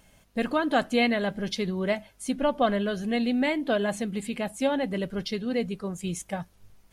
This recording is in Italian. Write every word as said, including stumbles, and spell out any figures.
Per quanto attiene alle procedure, si propone lo snellimento e la semplificazione delle procedure di confisca.